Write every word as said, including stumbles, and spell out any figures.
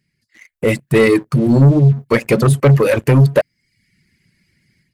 Este, tú, pues, ¿qué otro superpoder te gusta?